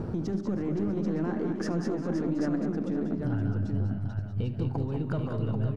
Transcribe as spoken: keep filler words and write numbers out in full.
Teachers को ready होने के लिए ना एक साल से ऊपर लगेगा ना सब चीज़ों में। एक तो कोविड का प्रॉब्लम है,